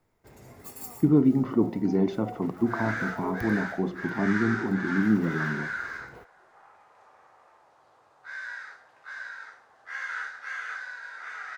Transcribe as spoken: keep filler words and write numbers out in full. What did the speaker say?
Überwiegend flog die Gesellschaft vom Flughafen Faro nach Großbritannien und in die Niederlande.